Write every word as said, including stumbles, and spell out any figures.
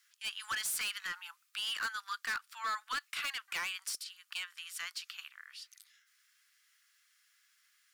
that you want to say to them, you know, be on the lookout for? Or what kind of guidance do you give these educators?